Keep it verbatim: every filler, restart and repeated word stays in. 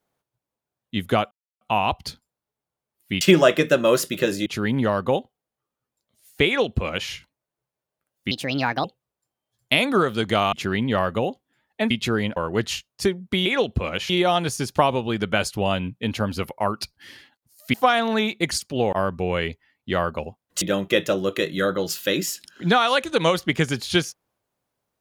You've got Opt. Do you like it the most because you... Featuring Yargle. Fatal Push. Featuring Yargle. Anger of the God. Featuring Yargle. And featuring... Or which, to be Fatal Push, to be honest, is probably the best one in terms of art. Finally explore our boy Yargle. You don't get to look at Yargle's face? No, I like it the most because it's just...